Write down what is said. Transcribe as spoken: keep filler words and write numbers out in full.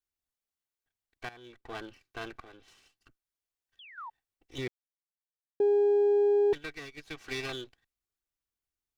Tal cual, tal cual. Y es lo que hay que sufrir al,